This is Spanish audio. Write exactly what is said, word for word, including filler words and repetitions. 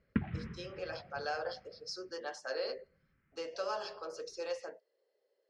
distingue las palabras de Jesús de Nazaret de todas las concepciones anteriores.